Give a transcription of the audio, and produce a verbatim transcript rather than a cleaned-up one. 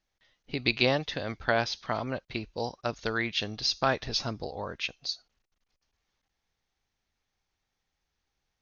He began to impress prominent people of the region despite his humble origins.